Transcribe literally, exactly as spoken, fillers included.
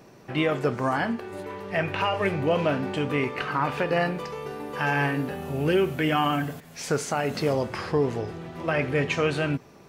Idea of the brand, empowering women to be confident and live beyond societal approval. Like they've chosen